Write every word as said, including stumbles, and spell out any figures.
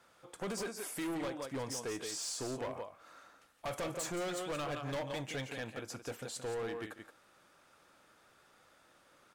what does it feel like to be on stage sober? I've done tours when I had not been drinking, but it's a different story.